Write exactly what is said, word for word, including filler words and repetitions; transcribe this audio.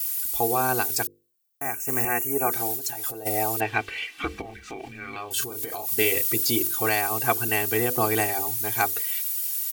เพราะว่าหลังจากแรกใช่ไหมฮะที่เราทำความเข้าใจเขาแล้วนะครับขั้นตอนที่สองเนี่ยเราชวนไปออกเดทไปจีบเขาแล้วทำคะแนนไปเรียบร้อยแล้วนะครับ